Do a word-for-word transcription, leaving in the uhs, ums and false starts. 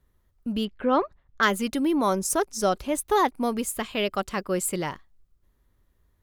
বিক্ৰম! আজি তুমি মঞ্চত যথেষ্ট আত্মবিশ্বাসেৰে কথা কৈছিলা!